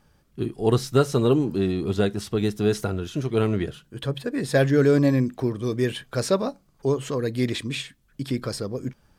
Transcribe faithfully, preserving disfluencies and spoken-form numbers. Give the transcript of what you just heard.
Orası da sanırım e, özellikle spagetti westernler için çok önemli bir yer. E, tabii tabii. Sergio Leone'nin kurduğu bir kasaba. O sonra gelişmiş iki kasaba, üç